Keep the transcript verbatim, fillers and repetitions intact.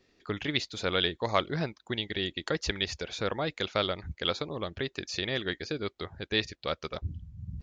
Rivistusel oli kohal Ühendkuningriigi kaitseminister Sir Michael Fallon, kelle sõnul on britid siin eelkõige seetõttu, et Eestit toetada.